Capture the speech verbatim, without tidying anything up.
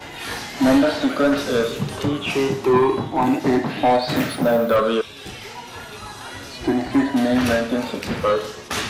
Number sequence is T three two one eight four six nine W. twenty-fifth May nineteen sixty-five.